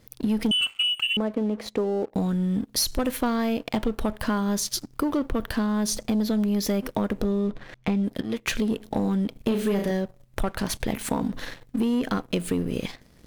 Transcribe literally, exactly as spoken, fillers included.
You can Michael Next Door on Spotify, Apple Podcasts, Google Podcasts, Amazon Music, Audible, and literally on every other podcast platform. We are everywhere.